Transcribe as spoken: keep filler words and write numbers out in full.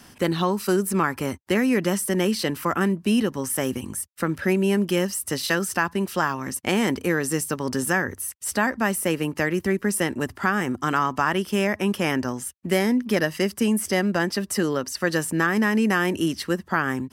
then Whole Foods Market. They're your destination for unbeatable savings. From premium gifts to show-stopping flowers and irresistible desserts. Start by saving thirty-three percent with Prime on all body care and candles. Then get a fifteen-stem bunch of tulips for just nine ninety-nine each with Prime.